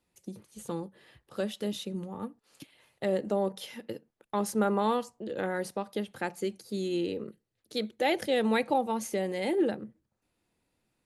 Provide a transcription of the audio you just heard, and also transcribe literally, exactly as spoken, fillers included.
qui qui sont proches de chez moi. Heu, donc, heu, en ce moment, c un sport que je pratique qui est qui est peut-être, heu, moins conventionnel